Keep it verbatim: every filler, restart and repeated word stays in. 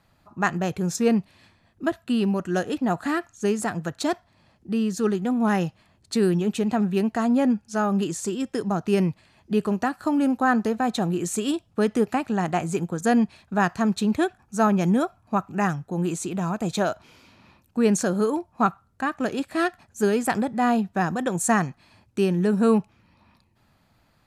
bạn bè thường xuyên, bất kỳ một lợi ích nào khác dưới dạng vật chất, đi du lịch nước ngoài, trừ những chuyến thăm viếng cá nhân do nghị sĩ tự bỏ tiền, đi công tác không liên quan tới vai trò nghị sĩ với tư cách là đại diện của dân và thăm chính thức do nhà nước hoặc đảng của nghị sĩ đó tài trợ. Quyền sở hữu hoặc các lợi ích khác dưới dạng đất đai và bất động sản, tiền lương hưu.